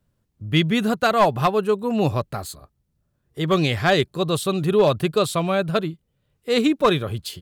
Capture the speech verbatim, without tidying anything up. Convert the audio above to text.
ବିବିଧତାର ଅଭାବ ଯୋଗୁଁ ମୁଁ ହତାଶ ଏବଂ ଏହା ଏକ ଦଶନ୍ଧିରୁ ଅଧିକ ସମୟ ଧରି ଏହିପରି ରହିଛି।